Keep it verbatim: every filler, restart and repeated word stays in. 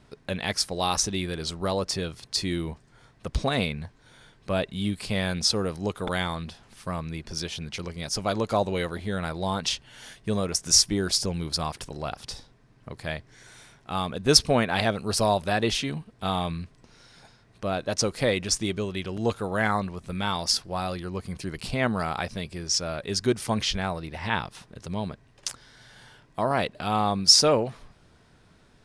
an x velocity that is relative to the plane, but you can sort of look around from the position that you're looking at. So if I look all the way over here and I launch, you'll notice the sphere still moves off to the left. Okay. Um, at this point, I haven't resolved that issue, um, but that's okay. Just the ability to look around with the mouse while you're looking through the camera, I think, is uh, is good functionality to have at the moment. All right. Um, so